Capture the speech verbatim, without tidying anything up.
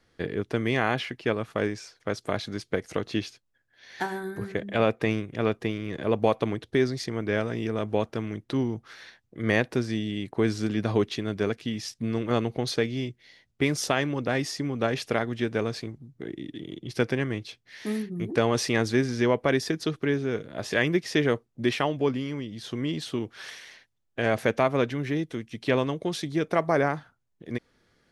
É, eu também acho que ela faz, faz parte do espectro autista. Porque Ah, ela tem, ela tem, ela bota muito peso em cima dela e ela bota muito metas e coisas ali da rotina dela que s- não, ela não consegue pensar em mudar e se mudar estraga o dia dela assim i- instantaneamente. uhum, Então, assim, às vezes eu aparecer de surpresa, assim, ainda que seja deixar um bolinho e sumir, isso é, afetava ela de um jeito de que ela não conseguia trabalhar.